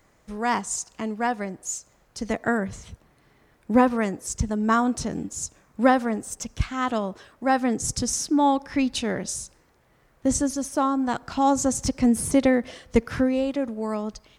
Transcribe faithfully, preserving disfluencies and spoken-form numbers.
rest and reverence to the earth, reverence to the mountains, reverence to cattle, reverence to small creatures. This is a psalm that calls us to consider the created world